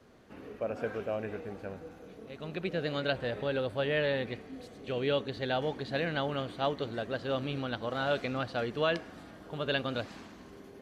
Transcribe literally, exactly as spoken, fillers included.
para ser protagonista el fin de semana. ¿Con qué pistas te encontraste después de lo que fue ayer, que llovió, que se lavó, que salieron algunos autos de la clase dos mismo en la jornada de hoy, que no es habitual? ¿Cómo te la encontraste?